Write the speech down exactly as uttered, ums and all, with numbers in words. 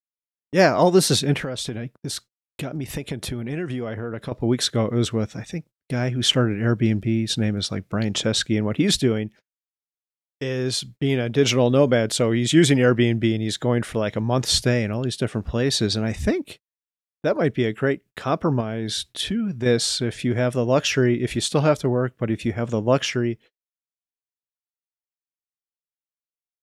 Yeah, all this is interesting. I, this got me thinking to an interview I heard a couple of weeks ago. It was with, I think, the guy who started Airbnb. His name is like Brian Chesky, and what he's doing is being a digital nomad. So he's using Airbnb and he's going for like a month stay in all these different places. And I think that might be a great compromise to this if you have the luxury, if you still have to work, but if you have the luxury